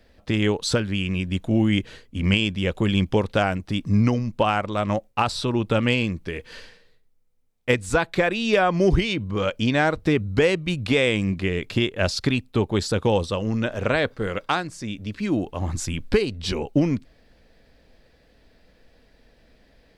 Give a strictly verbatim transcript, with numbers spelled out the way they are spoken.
Matteo Salvini, di cui i media, quelli importanti, non parlano assolutamente. È Zaccaria Muhib, in arte Baby Gang, che ha scritto questa cosa, un rapper, anzi di più, anzi peggio, un